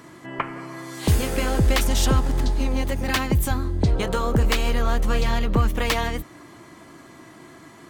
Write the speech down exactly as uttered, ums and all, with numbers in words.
Я пела песню шепотом, и мне так нравится. Я долго верила, твоя любовь проявит.